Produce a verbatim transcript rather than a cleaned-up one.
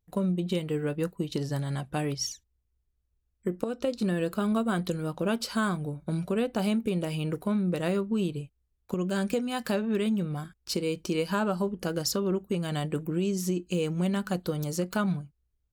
omu bigyendererwa by'okwikirizana na Paris. Ripoota egi neyoreka ngu abantu nibakora kihango omu kureetaho empindahinduka omu mibeera y'obwire kuruga nk'emyaka bibiri enyuma kireetire habaho obutagasi oburikwingana degrees emwe n'akatonyeze kamwe